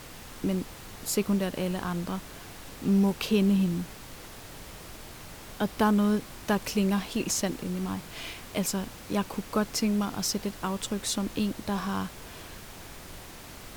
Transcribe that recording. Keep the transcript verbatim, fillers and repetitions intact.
men sekundært alle andre, må kende hende. Og der er noget, der klinger helt sandt ind i mig. Altså, jeg kunne godt tænke mig at sætte et aftryk som en, der har